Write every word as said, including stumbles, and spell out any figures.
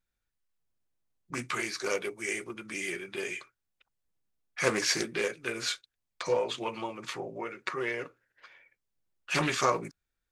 We praise God that we're able to be here today. Having said that, let us pause one moment for a word of prayer. Heavenly Father, we